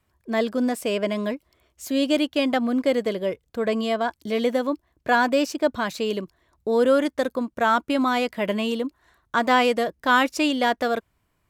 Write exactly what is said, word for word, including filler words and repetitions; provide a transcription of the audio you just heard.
നൽകുന്ന സേവനങ്ങൾ, സ്വീകരിക്കേണ്ട മുൻകരുതലുകൾ തുടങ്ങിയവ ലളിതവും പ്രാദേശിക ഭാഷയിലും ഓരോരുത്തർക്കും പ്രാപ്യമായ ഘടനയിലും, അതായത് കാഴ്ചയില്ലാത്തവർ